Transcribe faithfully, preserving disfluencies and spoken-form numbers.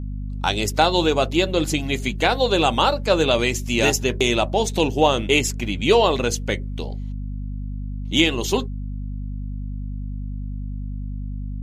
han estado debatiendo el significado de la marca de la bestia desde que el apóstol Juan escribió al respecto. Y en los últimos